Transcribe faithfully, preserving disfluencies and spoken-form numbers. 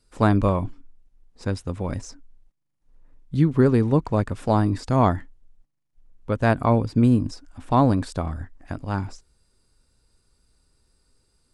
"Flambeau," says the voice, "you really look like a flying star, but that always means a falling star at last."